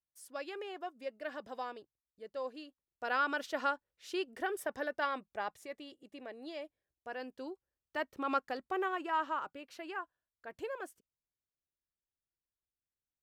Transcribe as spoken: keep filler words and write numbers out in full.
स्वयमेव व्यग्रः भवामि, यतो हि परामर्शः शीघ्रं सफलतां प्राप्स्यति इति मन्ये, परन्तु तत् मम कल्पनायाः अपेक्षया कठिनम् अस्ति।